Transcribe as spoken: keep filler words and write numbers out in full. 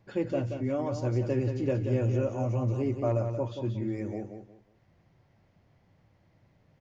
Crétin Fluence avait averti la Vierge engendrée par la force du héros.